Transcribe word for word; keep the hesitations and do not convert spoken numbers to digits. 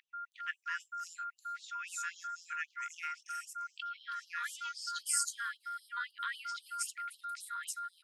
I used to be